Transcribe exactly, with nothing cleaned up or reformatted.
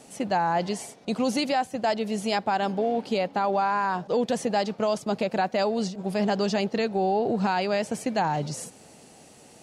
cidades, inclusive a cidade vizinha Parambu, que é Tauá, outra cidade próxima que é Crateús, o governador já entregou o raio a essas cidades.